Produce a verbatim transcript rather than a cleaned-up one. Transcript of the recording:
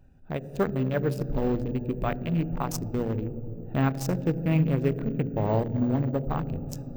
I certainly never supposed that he could by any possibility have such a thing as a cricket ball in one of the pockets.